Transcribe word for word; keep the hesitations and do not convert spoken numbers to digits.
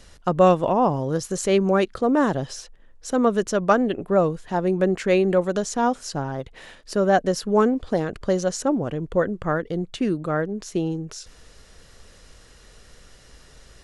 Above all is the same white clematis, some of its abundant growth having been trained over the south side, so that this one plant plays a somewhat important part in two garden scenes.